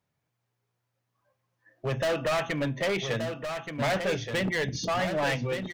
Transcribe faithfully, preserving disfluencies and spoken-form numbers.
Without documentation, Without documentation Martha's Vineyard Sign Martha's Language